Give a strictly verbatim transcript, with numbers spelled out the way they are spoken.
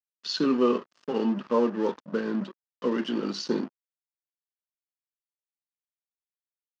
Silver formed hard rock band Original Sin.